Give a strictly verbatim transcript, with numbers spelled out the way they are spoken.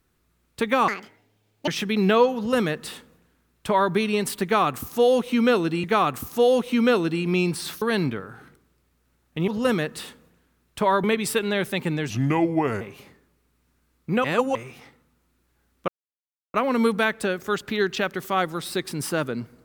to God. There should be no limit to our obedience to God. Full humility, God, full humility means surrender. And you limit to our, maybe sitting there thinking, there's no way. No way. But I want to move back to First Peter chapter five, verse six and seven.